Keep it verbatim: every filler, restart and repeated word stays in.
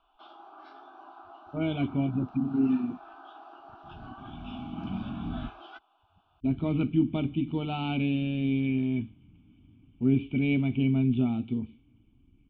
Qual è la cosa più, la cosa più particolare o estrema che hai mangiato?